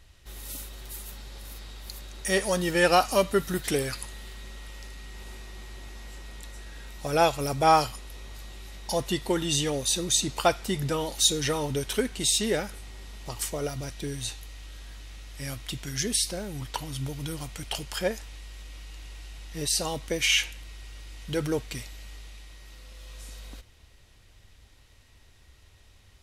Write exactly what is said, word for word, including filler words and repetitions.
Et on y verra un peu plus clair. Voilà, la barre anti-collision, c'est aussi pratique dans ce genre de truc ici, hein. Parfois la batteuse est un petit peu juste, hein, ou le transbordeur un peu trop près, et ça empêche de bloquer.